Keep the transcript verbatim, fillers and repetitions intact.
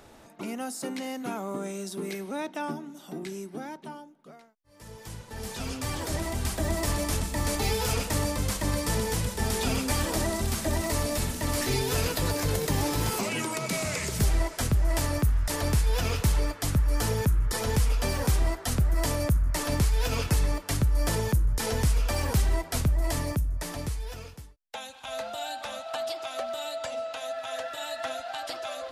Innocent in our ways, we were dumb, we were dumb, girl.